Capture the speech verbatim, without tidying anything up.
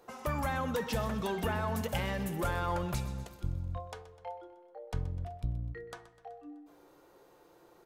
Around the jungle, round and round.